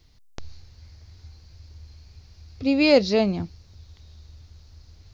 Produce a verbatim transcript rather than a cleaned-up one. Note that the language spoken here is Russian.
привет женя